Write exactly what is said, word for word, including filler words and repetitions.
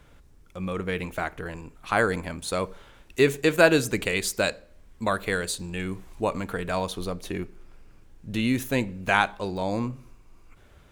a motivating factor in hiring him. So if if that is the case, that Mark Harris knew what McRae Dulles was up to, do you think that alone